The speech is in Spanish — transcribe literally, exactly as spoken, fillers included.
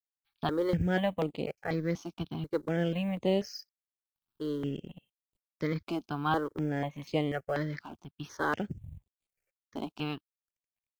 también es malo porque hay veces que tenés que poner límites y tenés que tomar una decisión y no podés dejarte pisar. Tenés que